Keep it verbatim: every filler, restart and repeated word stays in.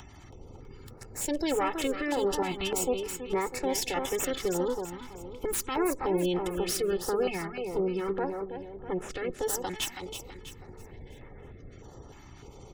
Simply watching her enjoy basic, natural stretches at will inspired Pauline to pursue a career in yoga and start this venture.